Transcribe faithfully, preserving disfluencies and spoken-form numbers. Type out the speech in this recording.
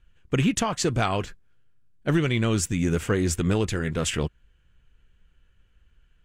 But he talks about, everybody knows the the phrase, the military-industrial